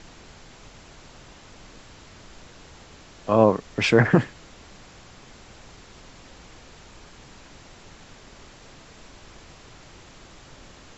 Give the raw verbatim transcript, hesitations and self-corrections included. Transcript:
Oh, for sure.